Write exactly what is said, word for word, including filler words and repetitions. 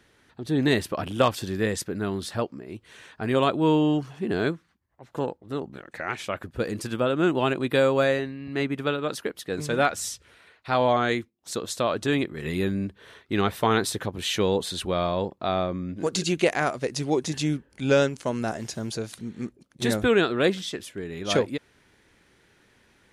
I'm doing this, but I'd love to do this, but no one's helped me. And you're like, well, you know, I've got a little bit of cash I could put into development. Why don't we go away and maybe develop that script again? Mm-hmm. So that's how I sort of started doing it, really. And, you know, I financed a couple of shorts as well. Um, what did you get out of it? Did, what did you learn from that in terms of... You just know... building up the relationships, really. Like, sure. Yeah.